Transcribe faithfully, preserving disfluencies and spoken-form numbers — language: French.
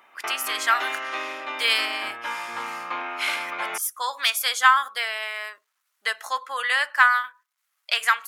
Écoutez, ce genre de... pas de discours, mais ce genre de, de propos-là quand, exemple,